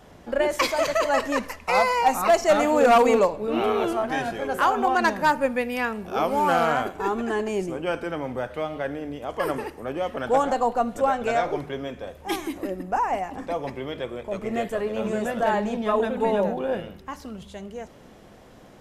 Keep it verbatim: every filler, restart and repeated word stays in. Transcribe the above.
Asante kila kitu. Especially huyo Awilo. Au ndo maana kakaa pembeni yangu. Hamna. Hamna nini? Unajua tena mambo ya twanga nini? Hapa unajua hapa nataka. Nataka ukamtwange. Nataka complimentary. Wewe mbaya. Nataka complimentary. Complimentary nini? Style nini huko? Hasa unachangia